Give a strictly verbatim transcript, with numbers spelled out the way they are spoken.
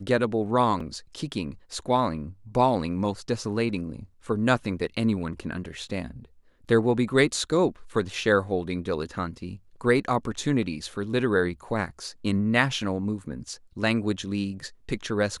gettable wrongs, kicking, squalling, bawling most desolatingly, for nothing that anyone can understand. There will be great scope for the shareholding dilettanti, great opportunities for literary quacks in national movements, language leagues, picturesque